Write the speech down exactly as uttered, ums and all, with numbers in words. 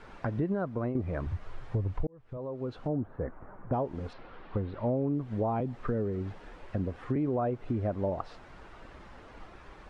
I did not blame him, for the poor fellow was homesick, doubtless, for his own wide prairies and the free life he had lost.